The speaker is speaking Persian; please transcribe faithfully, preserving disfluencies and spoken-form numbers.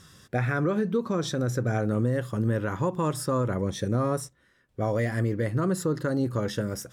به همراه دو کارشناس برنامه، خانم رها پارسا روانشناس و آقای امیر بهنام سلطانی کارشناس